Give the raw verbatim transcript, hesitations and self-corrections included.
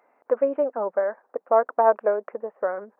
The reading over, the clerk bowed low to the throne,